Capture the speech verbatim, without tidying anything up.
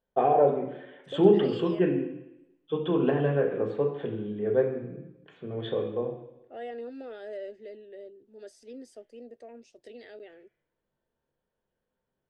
عربي. صوته صوته صوت حقيقية. ال... صوته، لا لا لا، الأصوات في اليابان بسم الله ما شاء الله. اه يعني هما ال- ال- الممثلين الصوتيين بتوعهم شاطرين قوي يعني.